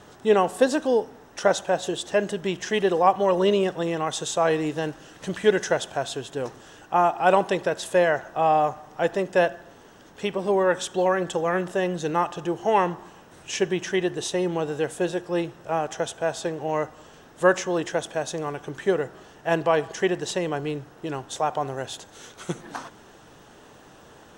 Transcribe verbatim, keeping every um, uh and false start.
You know, physical trespassers tend to be treated a lot more leniently in our society than computer trespassers do. Uh, I don't think that's fair. Uh, I think that people who are exploring to learn things and not to do harm should be treated the same whether they're physically uh, trespassing or virtually trespassing on a computer. And by treated the same, I mean, you know, slap on the wrist.